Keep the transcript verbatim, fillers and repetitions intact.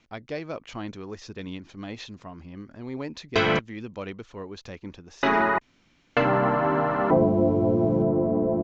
I gave up trying to elicit any information from him, and we went together to view the body before it was taken to the scene.